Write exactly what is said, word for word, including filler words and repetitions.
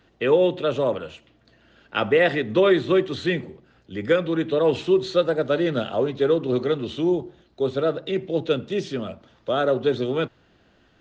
e outras obras. A B R duzentos e oitenta e cinco, ligando o litoral sul de Santa Catarina ao interior do Rio Grande do Sul, considerada importantíssima para o desenvolvimento